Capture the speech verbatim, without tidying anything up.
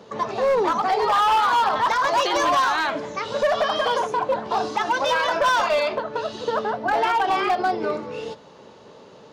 Dakutin mo! Dakutin mo! Dakutin mo! Wala yan!